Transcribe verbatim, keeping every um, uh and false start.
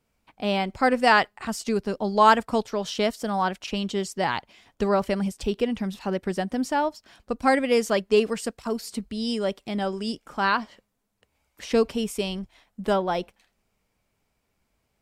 And part of that has to do with a lot of cultural shifts and a lot of changes that the royal family has taken in terms of how they present themselves. But part of it is like they were supposed to be like an elite class showcasing the like